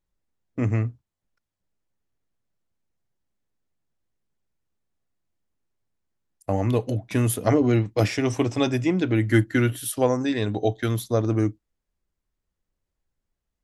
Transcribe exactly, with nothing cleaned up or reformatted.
Hı hı. Tamam da okyanus ama böyle aşırı fırtına dediğim de böyle gök gürültüsü falan değil yani bu okyanuslarda böyle